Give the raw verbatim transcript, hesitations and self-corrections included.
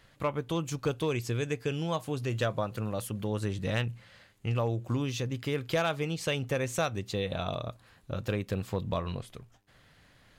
aproape toți jucătorii, se vede că nu a fost degeaba antrenor la sub douăzeci de ani, nici la Cluj, adică el chiar a venit, s-a interesat de ce a, a trăit în fotbalul nostru.